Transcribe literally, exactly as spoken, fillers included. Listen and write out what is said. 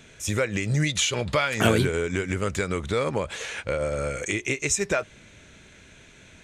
festival Les Nuits de Champagne ah oui. le, le, le vingt et un octobre. Euh, et, et, et c'est à